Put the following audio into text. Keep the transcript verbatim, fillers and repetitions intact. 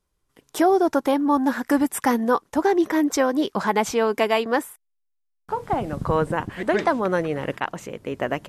郷土と天文の博物館の戸上館長にお話を伺います。今回の講座、どういったものになるか教えていただけ